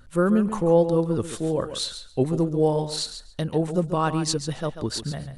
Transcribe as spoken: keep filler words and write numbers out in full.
Vermin crawled over the floors, over the walls, and over the bodies of the helpless men.